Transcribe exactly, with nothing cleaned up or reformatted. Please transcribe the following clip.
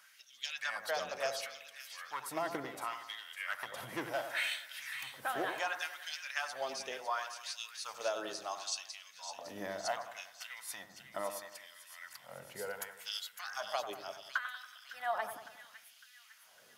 You've got a Democrat that has... Well, it's not going to be time. I can tell you that. You've got a Democrat that has one statewide, so for that reason, I'll just say Tim Ball. Yeah, I don't see. I don't see. All right, you got any? I'd probably not. You know, I think.